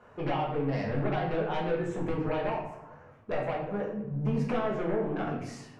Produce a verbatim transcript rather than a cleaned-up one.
a godly man. And what I, no I noticed some things right off. That's like, these guys are all nice.